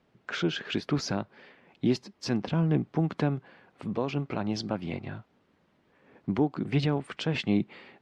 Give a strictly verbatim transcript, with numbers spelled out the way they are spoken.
Krzyż Chrystusa jest centralnym punktem w Bożym planie zbawienia. Bóg wiedział wcześniej,